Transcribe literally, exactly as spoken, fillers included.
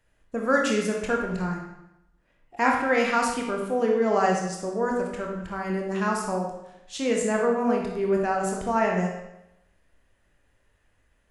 The virtues of turpentine. After a housekeeper fully realizes the worth of turpentine in the household, she is never willing to be without a supply of it.